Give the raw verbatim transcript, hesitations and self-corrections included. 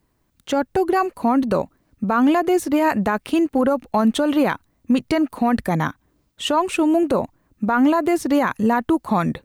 ᱪᱚᱴᱴᱚᱜᱨᱟᱢ ᱠᱷᱚᱸᱰ ᱫᱚ ᱵᱟᱝᱞᱟᱫᱮᱥ ᱨᱮᱭᱟᱜ ᱫᱟᱹᱠᱷᱤᱱᱼᱯᱩᱨᱩᱵ ᱚᱧᱪᱚᱞ ᱨᱮᱭᱟᱜ ᱢᱤᱫᱴᱟᱝ ᱠᱷᱚᱸᱰ ᱠᱟᱱᱟ ᱾ ᱥᱚᱝ ᱥᱩᱢᱩᱝ ᱫᱚ ᱵᱟᱝᱞᱟᱫᱮᱥ ᱨᱮᱭᱟᱜ ᱞᱟᱹᱴᱩ ᱠᱷᱚᱸᱰ ᱾